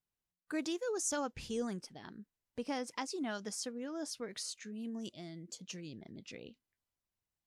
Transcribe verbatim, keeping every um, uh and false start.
Gradiva was so appealing to them because, as you know, the Surrealists were extremely into dream imagery.